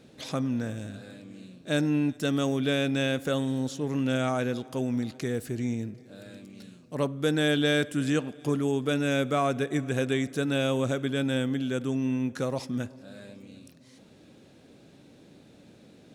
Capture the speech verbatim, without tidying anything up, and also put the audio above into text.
ارحمنا. أنت مولانا فانصرنا على القوم الكافرين. ربنا لا تزغ قلوبنا بعد إذ هديتنا وهب لنا من لدنك رحمة